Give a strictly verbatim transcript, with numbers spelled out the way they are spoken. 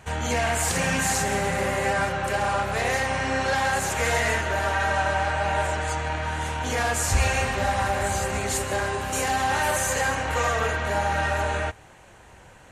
Y así se acaben las guerras, y así las distancias sean cortas.